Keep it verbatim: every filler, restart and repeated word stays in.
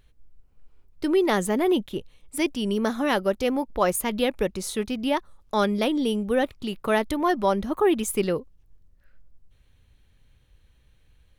তুমি নাজানা নেকি যে তিনি মাহৰ আগতে মোক পইচা দিয়াৰ প্ৰতিশ্ৰুতি দিয়া অনলাইন লিংকবোৰত ক্লিক কৰাটো মই বন্ধ কৰি দিছিলোঁ?